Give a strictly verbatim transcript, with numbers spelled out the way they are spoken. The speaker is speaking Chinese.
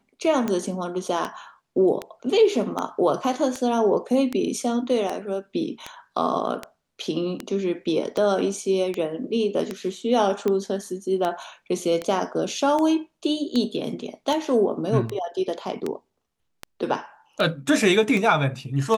这样子的情况之下，我为什么我开特斯拉，我可以比相对来说比呃平就是别的一些人力的，就是需要出租车司机的这些价格稍微低一点点，但是我没有必要低的太多，嗯、对吧？呃，这是一个定价问题。你说